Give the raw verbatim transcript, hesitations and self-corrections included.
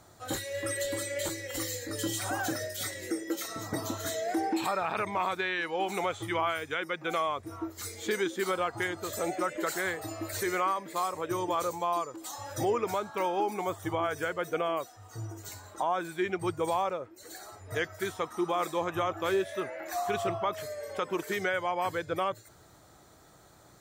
हर हर महादेव, ओम नमः शिवाय, जय बैद्यनाथ। शिव शिव रटे तो संकट कटे, शिव नाम सार भजो बारंबार। मूल मंत्र ओम नमः शिवाय, जय बैद्यनाथ। आज दिन बुधवार इकतीस अक्टूबर दो हजार तेईस कृष्ण पक्ष चतुर्थी में बाबा बैद्यनाथ